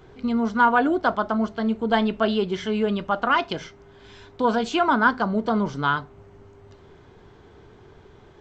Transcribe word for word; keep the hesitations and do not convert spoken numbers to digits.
не нужна валюта, потому что никуда не поедешь и ее не потратишь, то зачем она кому-то нужна?